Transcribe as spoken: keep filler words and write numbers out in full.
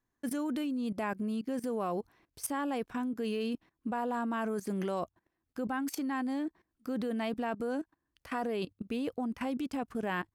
गोजौ दैनि दागनि गोजौआव फिसा लाइफां गैयै बाला मारुजोंल'। गोबांसिनानो गोदोनायब्लाबो थारै बे अन्थाइ बिथाफोरा